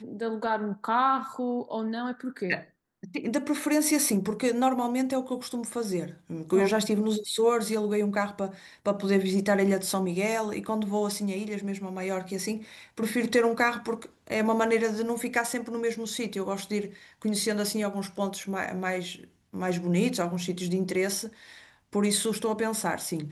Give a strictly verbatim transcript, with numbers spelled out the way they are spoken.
de alugar um carro ou não, é porquê? Sim, da preferência, sim, porque normalmente é o que eu costumo fazer. Eu já estive nos Açores e aluguei um carro para para poder visitar a Ilha de São Miguel e quando vou assim a ilhas, mesmo a Maiorca e assim, prefiro ter um carro porque é uma maneira de não ficar sempre no mesmo sítio. Eu gosto de ir conhecendo assim alguns pontos ma- mais, mais bonitos, alguns sítios de interesse, por isso estou a pensar, sim.